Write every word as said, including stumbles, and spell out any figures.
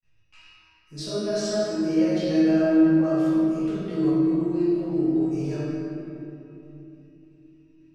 Ensonda ssatu eya kiragala mu bukwafu etudde waggulu w'enkulungo eya